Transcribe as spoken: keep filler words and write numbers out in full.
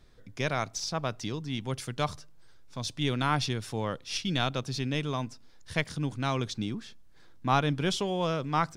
Gerard Sabatil, die wordt verdacht van spionage voor China. Dat is in Nederland gek genoeg nauwelijks nieuws. Maar in Brussel uh, maakt